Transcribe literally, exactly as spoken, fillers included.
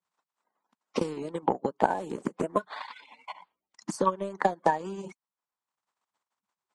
que viven en Bogotá y este tema, son encantadísimos.